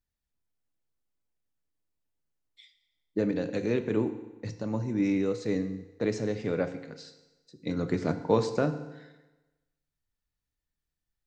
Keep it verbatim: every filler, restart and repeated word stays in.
Ya mira, acá en el Perú estamos divididos en tres áreas geográficas, ¿sí? En lo que es la costa,